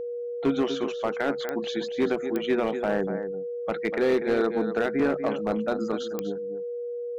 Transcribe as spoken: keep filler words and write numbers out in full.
Tots els seus pecats consistien a fugir de la faena, perquè creia que era contrària als mandats del Senyor.